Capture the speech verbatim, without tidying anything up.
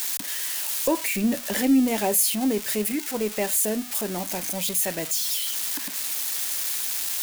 Aucune rémunération n'est prévue pour les personnes prenant un congé sabbatique.